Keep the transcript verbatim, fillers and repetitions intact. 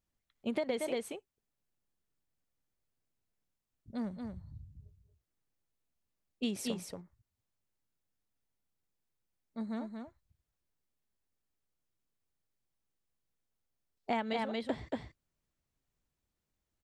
Entendesse? Hum, isso. Isso. Uhum. Uhum. É a É a mesma. mesma.